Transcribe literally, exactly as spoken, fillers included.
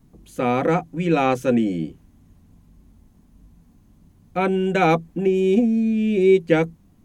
สารวิลาสนีอันดับนี้จัก